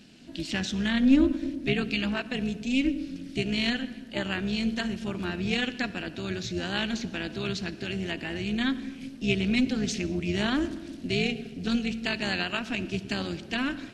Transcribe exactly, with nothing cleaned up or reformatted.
quizás un año, pero que nos va a permitir tener herramientas de forma abierta para todos los ciudadanos y para todos los actores de la cadena y elementos de seguridad de dónde está cada garrafa, en qué estado está